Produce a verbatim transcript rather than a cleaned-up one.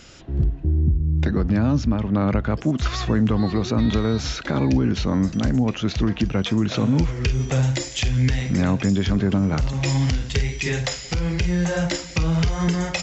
Tego dnia zmarł na raka płuc w swoim domu w Los Angeles Carl Wilson, najmłodszy z trójki braci Wilsonów. Miał pięćdziesiąt jeden lat.